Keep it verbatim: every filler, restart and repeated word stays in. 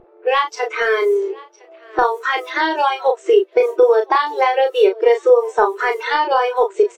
ราชทัณฑ์ สองพันห้าร้อยหกสิบ เป็นตัวตั้งและระเบียบกระทรวง สองพันห้าร้อยหกสิบ